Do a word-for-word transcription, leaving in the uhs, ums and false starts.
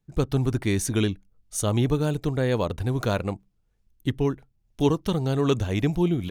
Covid പത്തൊൻപത് കേസുകളിൽ സമീപകാലത്തുണ്ടായ വർദ്ധനവ് കാരണം ഇപ്പോൾ പുറത്തിറങ്ങാനുള്ള ധൈര്യം പോലും ഇല്ല.